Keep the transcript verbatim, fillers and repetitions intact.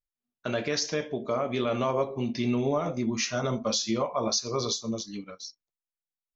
En aquesta època Vilanova continua dibuixant amb passió a les seves estones lliures.